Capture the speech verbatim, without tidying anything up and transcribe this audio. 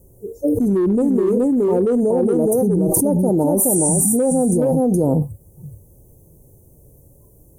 Il est nommé en l'honneur de la tribu Tiakamas, l'Amérindien.